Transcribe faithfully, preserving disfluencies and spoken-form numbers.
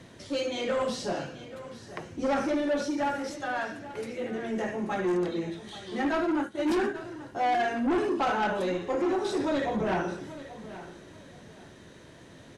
generosa. Y la generosidad está evidentemente acompañándole. Me han dado una cena uh, muy impagable, porque luego se puede comprar.